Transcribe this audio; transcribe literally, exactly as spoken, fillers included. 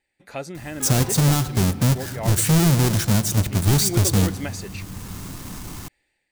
Zeit zum Nachdenken, und vielen wurde schmerzlich bewusst, dass man